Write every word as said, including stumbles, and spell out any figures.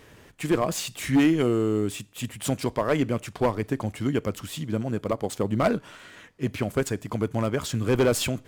Tu verras, si tu es, euh, si, si tu te sens toujours pareil, eh bien tu pourras arrêter quand tu veux, il n'y a pas de souci, évidemment on n'est pas là pour se faire du mal. Et puis en fait ça a été complètement l'inverse, une révélation